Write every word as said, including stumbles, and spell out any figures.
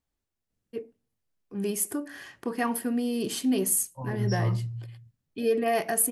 visto, porque é um filme chinês, na Olha só. verdade. E ele é, assim,